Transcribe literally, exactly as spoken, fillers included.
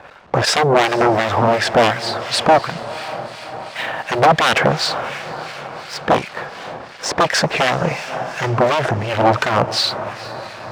by some random of those holy spirits who spoken. And now, Beatrice, speak, speak securely, and believe them evil of gods.